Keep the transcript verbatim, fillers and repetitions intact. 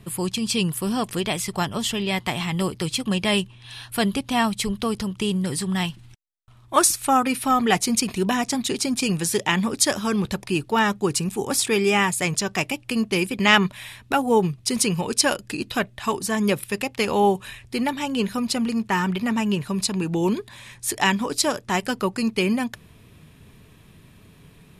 Phố chương trình phối hợp với Đại sứ quán Australia tại Hà Nội tổ chức mới đây. Phần tiếp theo chúng tôi thông tin nội dung này. Aus for Reform là chương trình thứ ba trong chuỗi chương trình và dự án hỗ trợ hơn một thập kỷ qua của chính phủ Australia dành cho cải cách kinh tế Việt Nam, bao gồm chương trình hỗ trợ kỹ thuật hậu gia nhập W T O từ năm hai nghìn không trăm lẻ tám đến năm hai nghìn không trăm mười bốn, dự án hỗ trợ tái cơ cấu kinh tế nâng